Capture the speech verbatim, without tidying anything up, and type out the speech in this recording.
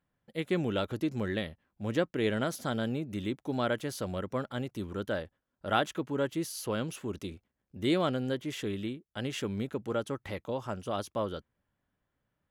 एके मुलाखतींत म्हणलें, म्हज्या प्रेरणास्थानांनी दिलीप कुमाराचें समर्पण आनी तीव्रताय, राज कपूराची स्वयंस्फूर्ती, देव आनंदाची शैली आनी शम्मी कपुराचो ठेको हांचो आस्पाव जाता.